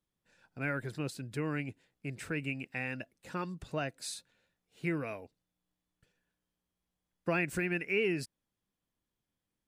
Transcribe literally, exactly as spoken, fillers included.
America's most enduring, intriguing, and complex hero. Brian Freeman is